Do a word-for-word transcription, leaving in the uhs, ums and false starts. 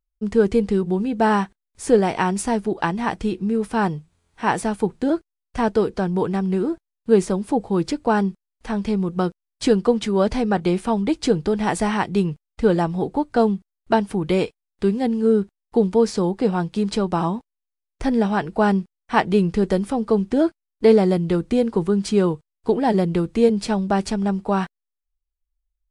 Thừa Thiên thứ bốn mươi ba, sửa lại án sai vụ án Hạ Thị mưu phản, hạ gia phục tước, tha tội toàn bộ nam nữ, người sống phục hồi chức quan, thăng thêm một bậc. Trưởng công chúa thay mặt đế phong đích trưởng tôn Hạ gia Hạ Đình, thừa làm hộ quốc công, ban phủ đệ, túi ngân ngư, cùng vô số kể hoàng kim châu báu. Thân là hoạn quan, Hạ Đình thừa tấn phong công tước, đây là lần đầu tiên của vương triều, cũng là lần đầu tiên trong ba trăm năm qua.